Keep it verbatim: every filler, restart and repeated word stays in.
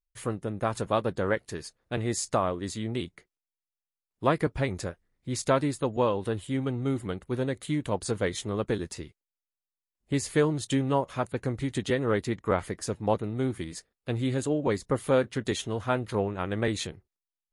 different than that of other directors, and his style is unique. Like a painter, he studies the world and human movement with an acute observational ability. His films do not have the computer-generated graphics of modern movies, and he has always preferred traditional hand-drawn animation.